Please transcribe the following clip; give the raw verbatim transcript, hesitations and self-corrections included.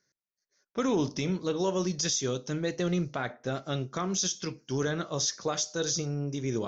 Per últim, la globalització també té un impacte en com s'estructuren els clústers individuals.